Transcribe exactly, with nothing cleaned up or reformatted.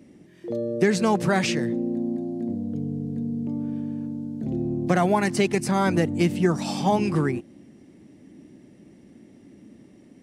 There's no pressure. But I want to take a time that if you're hungry,